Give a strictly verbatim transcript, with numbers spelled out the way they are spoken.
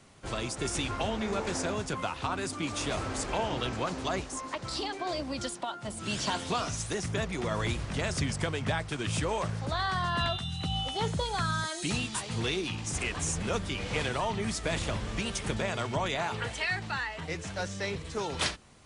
Place to see all new episodes of the hottest beach shows, all in one place. I can't believe we just bought this beach house. Plus, this February, guess who's coming back to the shore? Hello? Is this thing on? Beach Please. It's Snooki in an all-new special, Beach Cabana Royale. I'm terrified. It's a safe tool.